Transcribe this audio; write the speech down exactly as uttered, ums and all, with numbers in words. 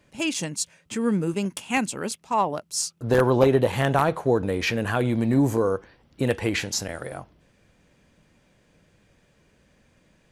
patients to removing cancerous polyps. They're related to hand-eye coordination and how you maneuver in a patient scenario.